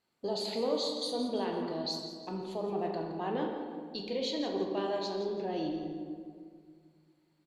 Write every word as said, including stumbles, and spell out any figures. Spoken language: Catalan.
Les flors són blanques, amb forma de campana i creixen agrupades en un raïm.